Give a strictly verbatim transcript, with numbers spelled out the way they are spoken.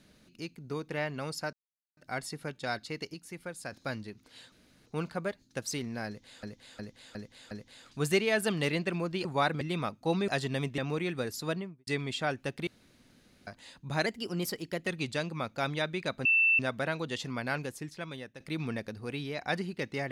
एक दो त्रै नौ सत्त अठ सिफर चार छे ते एक सिफर सत्त पंज। हुण खबर तफसील नाल। वज़ीर आज़म नरेंद्र मोदी वार मिलीमा कौमी अज नवी मेमोरियल पर स्वर्णिम विजय मिसाल तकरीब। भारत की उन्नीस सौ इकहत्तर की जंग में कामयाबी का पंजाब बरंगो जश्न मनाने का सिलसिला में यह तकरीब मुनक़द हो रही है। आज ही का